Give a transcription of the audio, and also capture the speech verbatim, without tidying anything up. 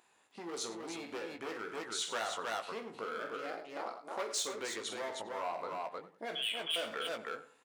He was a wee bit bigger than Scrapper the Kingbird, yeah, yeah, quite so big as Welcome Robin, and tender.